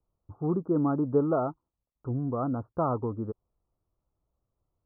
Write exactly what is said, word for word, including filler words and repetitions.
ಹೂಡಿಕೆ ಮಾಡಿದ್ದೆಲ್ಲ ತುಂಬ ನಷ್ಟ ಆಗೋಗಿದೆ.